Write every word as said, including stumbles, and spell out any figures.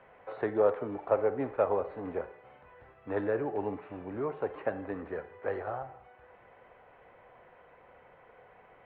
Seyyâtul Mukarrabîn fehvasınca neleri olumsuz buluyorsa kendince veya